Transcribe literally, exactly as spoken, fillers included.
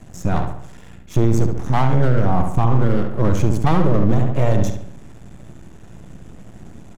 itself. She's a prior uh, founder, or she's founder of MetEdge